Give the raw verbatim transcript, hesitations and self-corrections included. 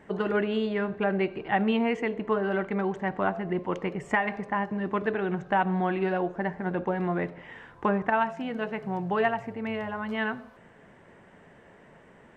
Dolorillo, en plan de que a mí es el tipo de dolor que me gusta después de hacer deporte, que sabes que estás haciendo deporte pero que no estás molido de agujetas, que no te puedes mover. Pues estaba así, entonces como voy a las siete y media de la mañana,